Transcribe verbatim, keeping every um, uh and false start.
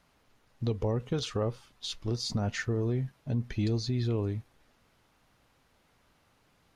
The bark is rough, splits naturally, and peels easily.